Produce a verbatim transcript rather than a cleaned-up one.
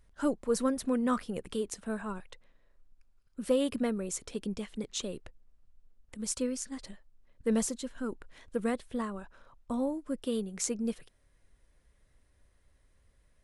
Hope was once more knocking at the gates of her heart. Vague memories had taken definite shape. The mysterious letter, the message of hope, the red flower, all were gaining significance.